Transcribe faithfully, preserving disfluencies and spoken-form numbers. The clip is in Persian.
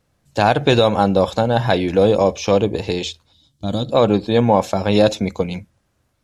در به دام انداختن هیولای آبشار بهشت برات آرزوی موفقیت میکنیم.